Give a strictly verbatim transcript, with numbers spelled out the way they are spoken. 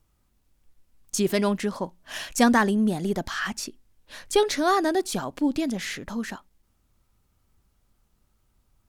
几分钟之后，江大林勉力地爬起，将陈阿南的脚步垫在石头上。